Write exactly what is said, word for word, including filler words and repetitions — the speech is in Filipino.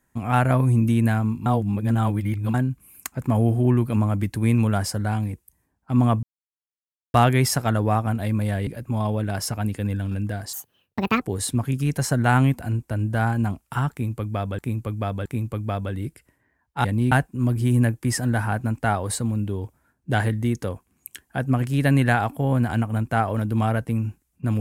Ang araw hindi na maganawiligaman at mahuhulog ang mga bituin mula sa langit. Ang mga bagay sa kalawakan ay mayayag at mawawala sa kani-kanilang landas. Pagkatapos makikita sa langit ang tanda ng aking pagbabalik, pagbabalik, pagbabalik at maghihinagpis ang lahat ng tao sa mundo dahil dito. At makikita nila ako na anak ng tao na dumarating